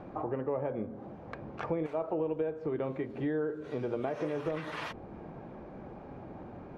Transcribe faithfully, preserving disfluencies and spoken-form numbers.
We're going to go ahead and clean it up a little bit so we don't get gear into the mechanism.